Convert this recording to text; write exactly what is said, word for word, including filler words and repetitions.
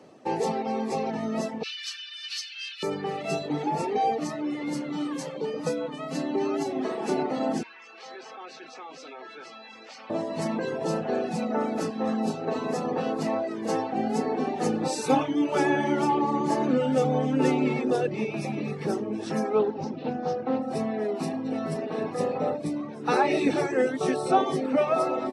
Thompson on film. Somewhere on a lonely, muddy country road, I heard your song crow.